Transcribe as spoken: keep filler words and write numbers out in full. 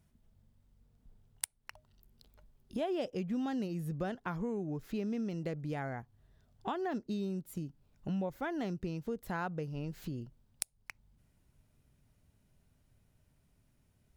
Yɛyɛ adwuma na edziban ahorow wɔ fie memenda biara. Ɔnam iyi nti, mbɔfra na mpanyimfo taa ba hɛn fie.